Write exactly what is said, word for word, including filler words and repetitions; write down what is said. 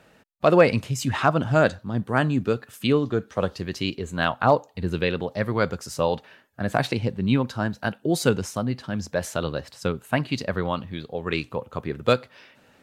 By the way, in case you haven't heard, my brand new book, Feel Good Productivity, is now out. It is available everywhere books are sold, and it's actually hit the New York Times and also the Sunday Times bestseller list. So thank you to everyone who's already got a copy of the book.